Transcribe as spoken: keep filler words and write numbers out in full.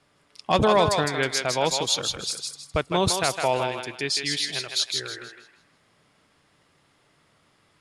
Other alternatives have also surfaced, but most have fallen into disuse and obscurity.